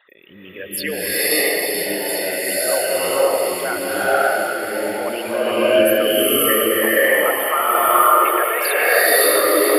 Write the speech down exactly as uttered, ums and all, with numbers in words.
immigrazione, sicurezza dei profughi, rifugiati, con il ministro dell'interno Alfano, e adesso